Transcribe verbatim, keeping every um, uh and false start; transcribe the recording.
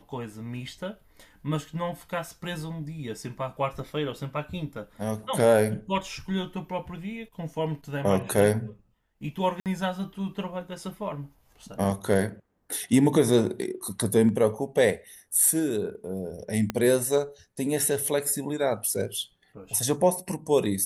coisa mista, mas que não ficasse preso um dia, sempre à quarta-feira ou sempre à quinta. Ok. Não, tu podes escolher o teu próprio dia, conforme te der mais Ok. tempo, e tu organizas o teu trabalho dessa forma. Percebes? Ok. E uma coisa que que também me preocupa é se eh, a empresa tem essa flexibilidade, percebes? Ou Pois. seja, eu posso propor isso.